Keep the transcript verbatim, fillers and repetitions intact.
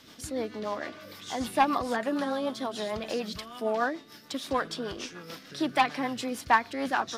ignored, and some eleven million children aged four to fourteen keep that country's factories operating.